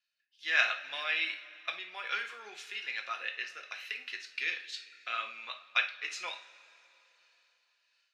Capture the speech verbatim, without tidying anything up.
Yeah, my I mean, my overall feeling about it is that I think it's good. Um, I, it's not